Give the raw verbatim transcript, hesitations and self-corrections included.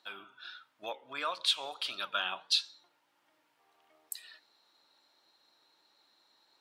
what we are talking about.